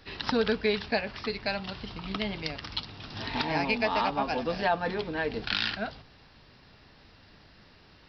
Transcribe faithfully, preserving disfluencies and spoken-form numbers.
消毒液から薬から持ってきてみんなに迷惑。あげ方がバカだから。今年あんまり良くないですね。